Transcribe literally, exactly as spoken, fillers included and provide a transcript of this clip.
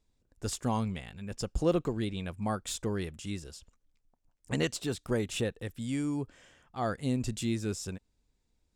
The Strong Man, and it's a political reading of Mark's story of Jesus. And it's just great shit. If you are into Jesus and